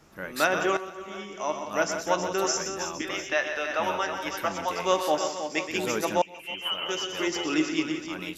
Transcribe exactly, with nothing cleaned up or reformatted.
Majority of respondents believe that the government is responsible for making Singapore a place to live in.